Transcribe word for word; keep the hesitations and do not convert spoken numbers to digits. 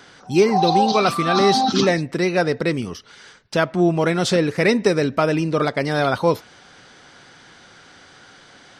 Y el domingo las finales y la entrega de premios. Chapu Moreno es el gerente del Pádel Indoor La Cañada de Badajoz.